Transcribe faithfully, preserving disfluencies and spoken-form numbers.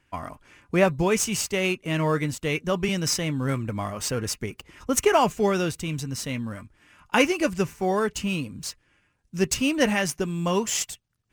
tomorrow. We have Boise State and Oregon State. They'll be in the same room tomorrow, so to speak. Let's get all four of those teams in the same room. I think of the four teams, the team that has the most